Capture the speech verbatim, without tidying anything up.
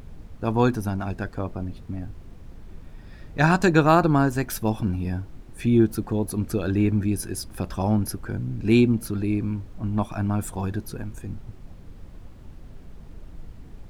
Da wollte sein alter Körper nicht mehr. Er hatte gerade mal sechs Wochen hier. Viel zu kurz, um zu erleben, wie es ist, vertrauen zu können, Leben zu leben und noch einmal Freude zu empfinden.